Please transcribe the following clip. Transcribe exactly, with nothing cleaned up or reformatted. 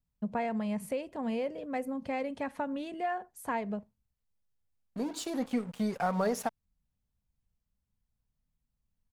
O pai e a mãe aceitam ele, mas não querem que a família saiba. Mentira, que, que a mãe sabe.